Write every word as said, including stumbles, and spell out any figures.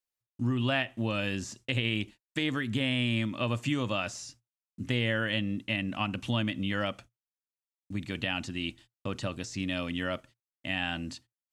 roulette was a favorite game of a few of us there, and and on deployment in Europe, we'd go down to the hotel casino in Europe, and